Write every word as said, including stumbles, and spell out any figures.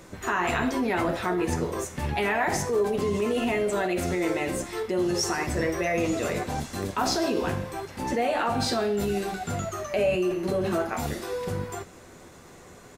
Hi, I'm Danielle with Harmony Schools, and at our school we do many hands-on experiments dealing with science that are very enjoyable. I'll show you one. Today I'll be showing you a balloon helicopter.